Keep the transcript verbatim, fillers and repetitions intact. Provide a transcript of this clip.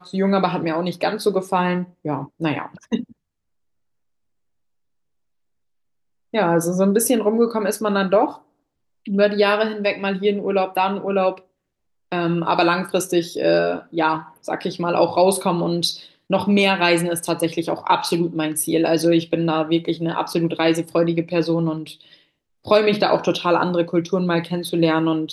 zu jung, aber hat mir auch nicht ganz so gefallen. Ja, naja. Ja, also so ein bisschen rumgekommen ist man dann doch über die Jahre hinweg, mal hier in Urlaub, da in Urlaub. Ähm, aber langfristig, äh, ja, sag ich mal, auch rauskommen und noch mehr reisen ist tatsächlich auch absolut mein Ziel. Also ich bin da wirklich eine absolut reisefreudige Person und freue mich da auch total, andere Kulturen mal kennenzulernen und